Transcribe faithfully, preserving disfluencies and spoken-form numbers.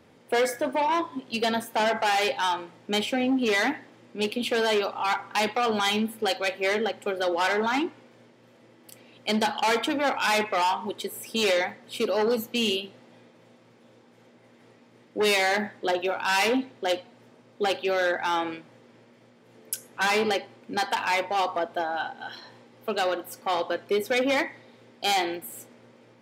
First of all, you're going to start by um, measuring here, making sure that your eyebrow lines like right here, like towards the waterline. And the arch of your eyebrow, which is here, should always be where like your eye, like like your um, eye, like not the eyeball, but the, I forgot what it's called, but this right here ends.